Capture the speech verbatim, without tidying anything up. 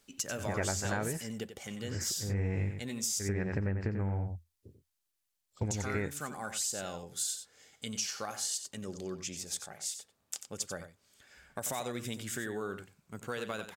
ya las naves, pues, eh, evidentemente no, como que from ourselves and trust in the Lord Jesus Christ. Let's pray. Our Father, we thank you for your word. I pray that by the